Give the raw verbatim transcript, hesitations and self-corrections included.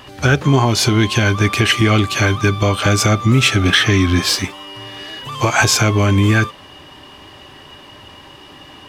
بعد محاسبه کرده که خیال کرده با غضب میشه به خیر رسید، با عصبانیت